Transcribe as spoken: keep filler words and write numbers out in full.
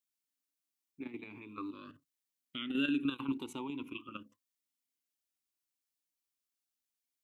لا إله إلا الله. معنى ذلك نحن تساوينا في الغلط.